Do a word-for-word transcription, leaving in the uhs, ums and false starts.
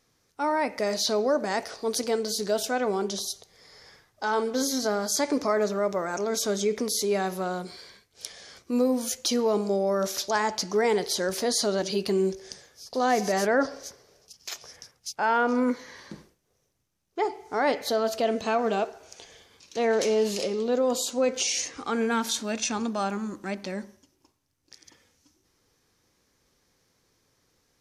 Alright guys, so we're back. Once again, this is Ghost Rider one. Just, um, this is a second part of the Robo Rattler. So as you can see, I've, uh, moved to a more flat granite surface so that he can glide better. Um, yeah, alright, so let's get him powered up. There is a little switch, on and off switch on the bottom, right there.